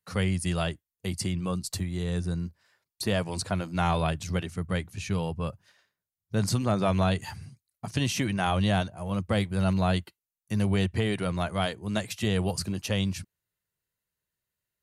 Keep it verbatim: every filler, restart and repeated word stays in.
crazy like eighteen months, two years, and see, everyone's kind of now like just ready for a break for sure. But then sometimes I'm like, I finish shooting now, and yeah, I want a break, but then I'm like in a weird period where I'm like, right, well, next year, what's going to change?